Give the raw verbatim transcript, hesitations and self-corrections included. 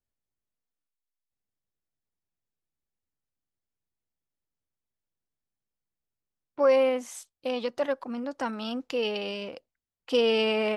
Pues eh, yo te recomiendo también que, que